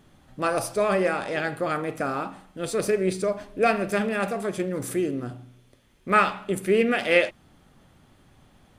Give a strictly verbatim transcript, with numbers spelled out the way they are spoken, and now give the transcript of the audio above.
ma la storia era ancora a metà, non so se hai visto, l'hanno terminata facendo un film, ma il film è